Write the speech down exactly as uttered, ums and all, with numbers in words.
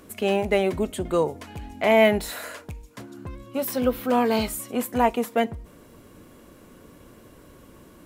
skin, then you're good to go. And you still look flawless. It's like you spent